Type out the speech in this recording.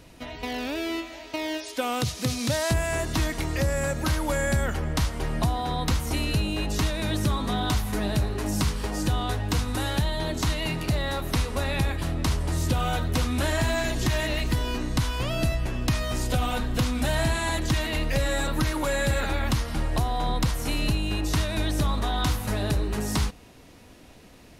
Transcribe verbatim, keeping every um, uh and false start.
Start the magic everywhere. All the teachers, all my friends. Start the magic everywhere. Start the magic. Start the magic everywhere. All the teachers, all my friends.